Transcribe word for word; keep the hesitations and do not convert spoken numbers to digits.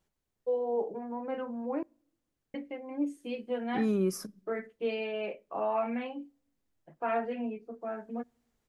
um número muito de feminicídio, né? Isso. Porque homens fazem isso com as mulheres.